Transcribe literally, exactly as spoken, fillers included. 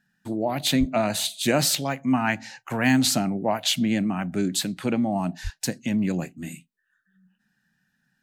watching us just like my grandson watched me in my boots and put them on to emulate me.